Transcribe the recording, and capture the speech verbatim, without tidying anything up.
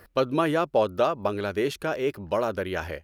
پدما یا پودّا بنگلہ دیش کا ایک بڑا دریا ہے۔